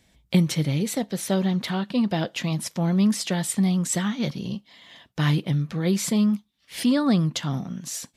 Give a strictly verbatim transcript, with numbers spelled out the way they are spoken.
In today's episode, I'm talking about transforming stress and anxiety by embracing feeling tones.